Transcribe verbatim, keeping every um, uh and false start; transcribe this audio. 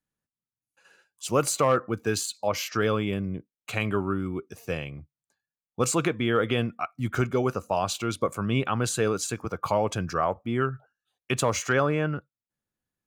So let's start with this Australian kangaroo thing. Let's look at beer. Again, you could go with a Foster's, but for me, I'm going to say let's stick with a Carlton Drought beer. It's Australian.